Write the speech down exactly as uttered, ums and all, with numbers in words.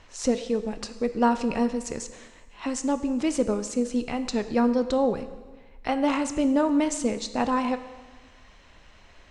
said Hubert, with laughing emphasis, has not been visible since he entered yonder doorway, and there has been no message that I have...